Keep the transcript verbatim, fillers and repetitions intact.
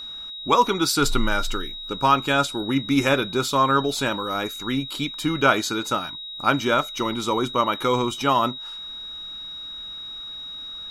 Welcome to System Mastery, the podcast where we behead a dishonorable samurai three keep two dice at a time. I'm Jeff, joined as always by my co-host John.